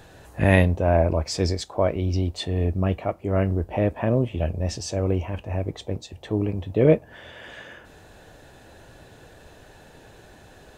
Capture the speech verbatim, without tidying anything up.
And uh, like I says, it's quite easy to make up your own repair panels. You don't necessarily have to have expensive tooling to do it.